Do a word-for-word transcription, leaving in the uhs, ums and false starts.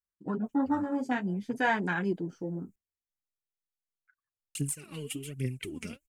我能方方便问一下您是在哪里读书吗？是在澳洲这边读的。